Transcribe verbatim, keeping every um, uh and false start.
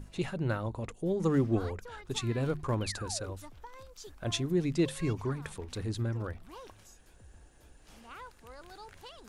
She had now got all the reward that she had ever promised herself, and she really did feel grateful to his memory. Now for a little pink.